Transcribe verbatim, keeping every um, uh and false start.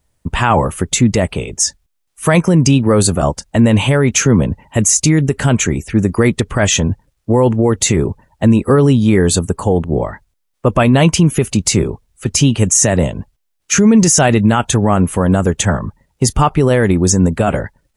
power for two decades. Franklin D. Roosevelt and then Harry Truman had steered the country through the Great Depression, World War Two, and the early years of the Cold War. But by nineteen fifty-two, fatigue had set in. Truman decided not to run for another term. His popularity was in the gutter,